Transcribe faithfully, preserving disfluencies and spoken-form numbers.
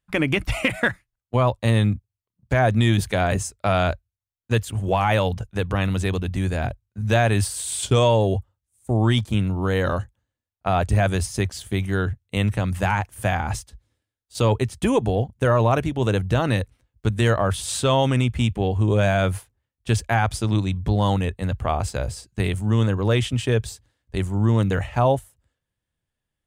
going to get there. Well, and bad news, guys. Uh, that's wild that Brandon was able to do that. That is so freaking rare uh, to have a six-figure income that fast. So it's doable. There are a lot of people that have done it, but there are so many people who have just absolutely blown it in the process. They've ruined their relationships. They've ruined their health.